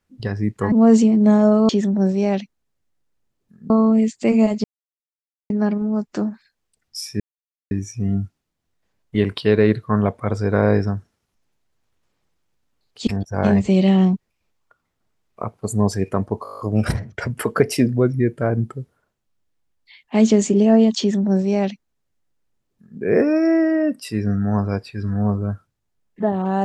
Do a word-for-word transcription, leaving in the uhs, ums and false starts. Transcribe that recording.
Y así todo. Emocionado, chismosear. Oh, este gallo marmoto. Sí, sí, sí. Y él quiere ir con la parcera esa. ¿Quién ¿Quién sabe? será? Ah, pues no sé, tampoco, tampoco chismoseé tanto. Ay, yo sí le voy a chismosear. Eh, chismosa, chismosa. Da,